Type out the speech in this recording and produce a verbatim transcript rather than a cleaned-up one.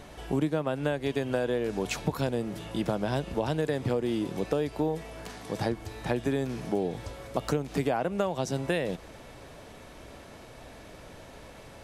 우리가 만나게 된 날을 뭐 축복하는 이 밤에 한, 뭐 하늘엔 별이 뭐 떠 있고 뭐 달 달들은 뭐 막 그런 되게 아름다운 가사인데